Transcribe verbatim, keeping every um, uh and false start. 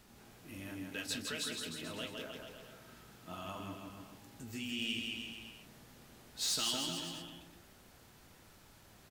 And that's impressive to me. I like that. Um, the sound